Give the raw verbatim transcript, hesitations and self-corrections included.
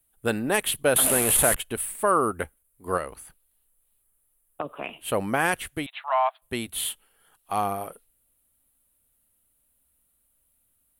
The next best thing is tax-deferred growth. Okay. So match beats Roth beats uh,